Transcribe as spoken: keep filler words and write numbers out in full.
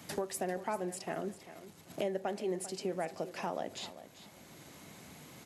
Work Center Provincetown, and the Bunting Institute of Radcliffe College.